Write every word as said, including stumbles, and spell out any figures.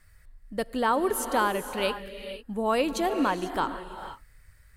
the cloud Star Trek Voyager मालिका